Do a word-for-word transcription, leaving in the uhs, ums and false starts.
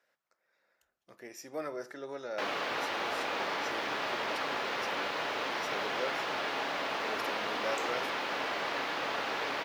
Ok, sí, bueno, es que luego la...